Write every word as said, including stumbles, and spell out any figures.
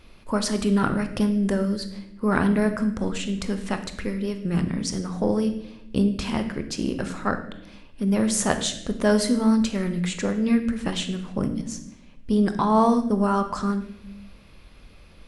Of course, I do not reckon those who are under a compulsion to affect purity of manners and holy integrity of heart, and there are such, but those who volunteer an extraordinary profession of holiness, being all the while con